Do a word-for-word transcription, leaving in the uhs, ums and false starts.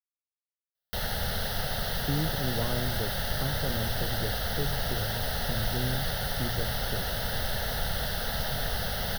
Cheese and wine was complemented with fig-tails and green Cuba fruit.